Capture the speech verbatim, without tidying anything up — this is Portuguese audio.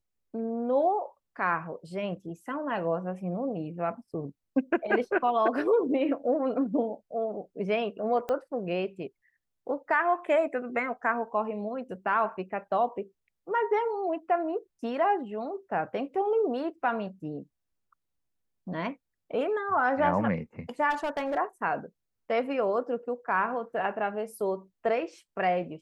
no carro. Gente, isso é um negócio assim, no nível absurdo. Eles colocam um, um, um, gente, um motor de foguete. O carro, ok, tudo bem, o carro corre muito, tal, fica top, mas é muita mentira junta. Tem que ter um limite para mentir, né? E não, eu já acho, Realmente. já acho até engraçado. Teve outro que o carro tra- atravessou três prédios.